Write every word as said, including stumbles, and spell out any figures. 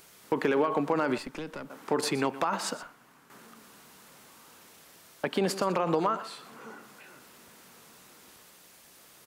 Porque le voy a comprar una bicicleta por si no pasa. ¿A quién está honrando más?